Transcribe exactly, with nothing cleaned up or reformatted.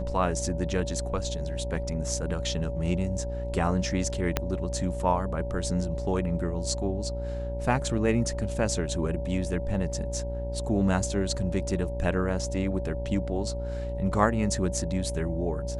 replies to the judge's questions respecting the seduction of maidens, gallantries carried a little too far by persons employed in girls' schools, facts relating to confessors who had abused their penitents, schoolmasters convicted of pederasty with their pupils, and guardians who had seduced their wards.